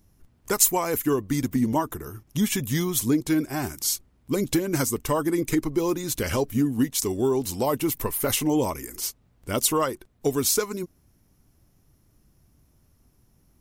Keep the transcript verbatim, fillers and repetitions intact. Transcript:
That's why if you're a B two B marketer, you should use LinkedIn Ads. LinkedIn has the targeting capabilities to help you reach the world's largest professional audience. That's right. Over seventy...